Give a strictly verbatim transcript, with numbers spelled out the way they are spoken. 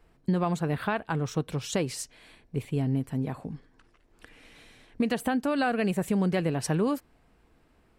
No vamos a dejar a los otros seis, decía Netanyahu. Mientras tanto, la Organización Mundial de la Salud